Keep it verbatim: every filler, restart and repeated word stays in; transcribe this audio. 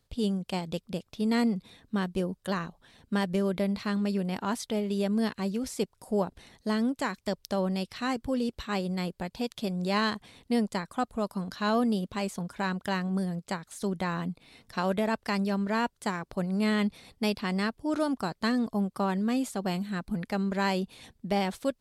พิงแก่เด็กๆที่นั่นมาเบลกล่าวมาเบลเดินทางมาอยู่ในออสเตรเลียเมื่ออายุสิบขวบหลังจากเติบโตในค่ายผู้ลี้ภัยในประเทศเคนยาเนื่องจากครอบครัวของเขาหนีภัยสงครามกลางเมืองจากซูดานเขาได้รับการยอมรับจากผลงานในฐานะผู้ร่วมก่อตั้งองค์กรไม่แสวงหาผลกำไร Barefoot